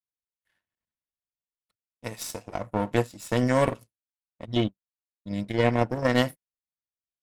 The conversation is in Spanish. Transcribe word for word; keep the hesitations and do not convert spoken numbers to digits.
Esa es la copia, sí señor. Ey, tienen que llamarte de Netflix.